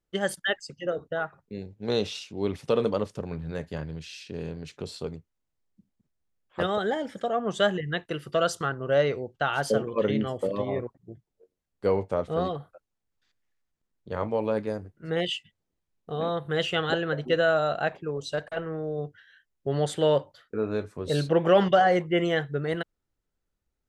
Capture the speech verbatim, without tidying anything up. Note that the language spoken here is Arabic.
فيها سناكس كده وبتاع. مم. ماشي، والفطار نبقى نفطر من هناك يعني، مش مش قصة دي حتى. اه لا، الفطار امره سهل هناك. الفطار اسمع انه رايق وبتاع، عسل فطار وطحينه ريف، اه، وفطير و... الجو بتاع الفيوم. اه يا عم والله جامد. ماشي. اه ماشي يا معلم، ادي كده اكل وسكن و... ومواصلات. كده زي الفل. البروجرام بقى ايه الدنيا بما انك